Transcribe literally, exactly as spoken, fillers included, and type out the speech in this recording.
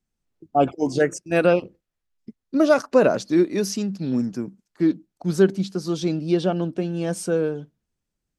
Michael Jackson era. Mas já reparaste, eu, eu sinto muito que, que os artistas hoje em dia já não têm essa.